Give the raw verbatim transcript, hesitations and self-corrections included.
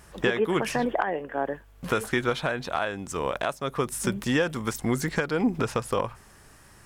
Die ja, geht gut. Wahrscheinlich allen gerade. Das geht wahrscheinlich allen so. Erstmal kurz zu dir. Du bist Musikerin, das hast du auch